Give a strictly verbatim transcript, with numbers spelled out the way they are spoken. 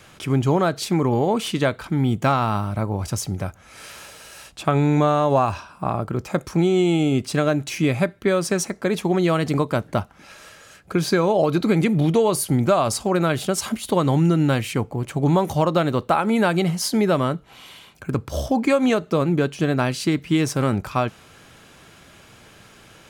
기분 좋은 아침으로 시작합니다. 라고 하셨습니다. 장마와 아, 그리고 태풍이 지나간 뒤에 햇볕의 색깔이 조금은 연해진 것 같다. 글쎄요, 어제도 굉장히 무더웠습니다. 서울의 날씨는 삼십 도가 넘는 날씨였고 조금만 걸어 다녀도 땀이 나긴 했습니다만 그래도 폭염이었던 몇 주 전의 날씨에 비해서는 가을